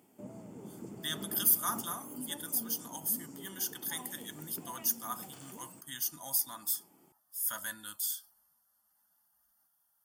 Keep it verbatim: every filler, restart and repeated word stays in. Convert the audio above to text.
Der Begriff Radler wird inzwischen auch für Biermischgetränke im nicht-deutschsprachigen europäischen Ausland verwendet.